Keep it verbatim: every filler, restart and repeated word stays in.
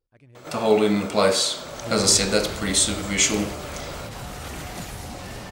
to hold it into place. As I said, that's pretty superficial.